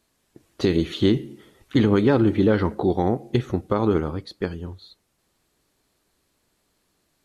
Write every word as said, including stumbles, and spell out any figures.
Terrifiés, ils regardent le village en courant et font part de leur expérience.